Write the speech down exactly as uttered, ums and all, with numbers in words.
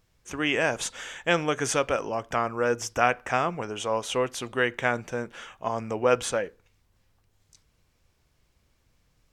three F's, and look us up at locked on reds dot com, where there's all sorts of great content on the website.